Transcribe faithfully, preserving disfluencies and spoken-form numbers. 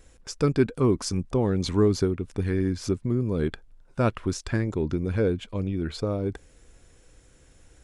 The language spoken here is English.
Stunted oaks and thorns rose out of the haze of moonlight that was tangled in the hedge on either side.